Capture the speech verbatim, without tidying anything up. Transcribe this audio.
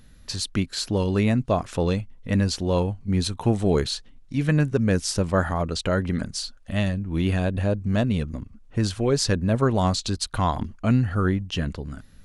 to speak slowly and thoughtfully in his low, musical voice, even in the midst of our hottest arguments, and we had had many of them. His voice had never lost its calm, unhurried gentleness.